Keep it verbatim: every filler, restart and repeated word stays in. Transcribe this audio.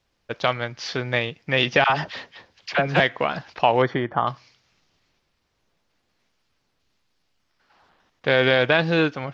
专门吃那那一家川菜馆，跑过去一趟。对对，但是怎么